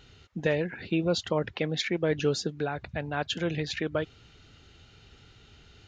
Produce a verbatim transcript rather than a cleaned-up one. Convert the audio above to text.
There, he was taught chemistry by Joseph Black and natural history by